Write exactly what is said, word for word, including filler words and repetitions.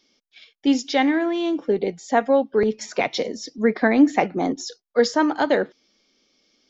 These generally included several brief sketches, recurring segments, or some other